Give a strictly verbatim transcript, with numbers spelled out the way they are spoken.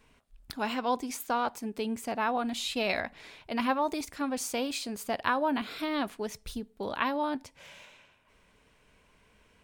or I have all these thoughts and things that I want to share. And I have all these conversations that I want to have with people. I want